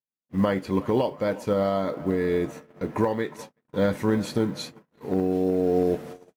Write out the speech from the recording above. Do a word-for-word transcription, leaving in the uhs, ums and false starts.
made to look a lot better with a grommet, uh, for instance, or